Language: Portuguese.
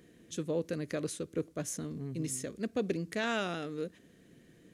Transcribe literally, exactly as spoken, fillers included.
De volta naquela sua preocupação uhum. inicial. Não é para brincar...